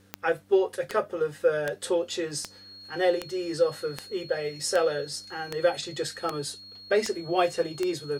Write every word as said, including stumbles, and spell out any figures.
I've bought a couple of uh, torches and L E Ds off of eBay sellers, and they've actually just come as basically white L E Ds with a